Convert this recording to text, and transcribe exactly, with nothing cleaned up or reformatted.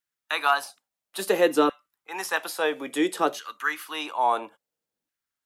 Hey guys, just a heads up, in this episode we do touch briefly on